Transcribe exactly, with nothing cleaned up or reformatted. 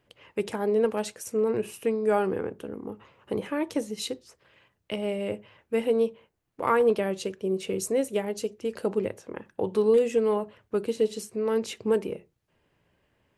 Ve kendini başkasından üstün görmeme durumu. Hani herkes eşit. Ee, ve hani aynı gerçekliğin içerisindeyiz. Gerçekliği kabul etme. O delusional bakış açısından çıkma diye